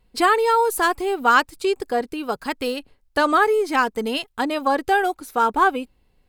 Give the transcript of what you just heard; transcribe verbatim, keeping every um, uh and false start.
જાણ્યાઓ સાથે વાતચીત કરતી વખતે તમારી જાતને અને વર્તણૂક સ્વાભાવિક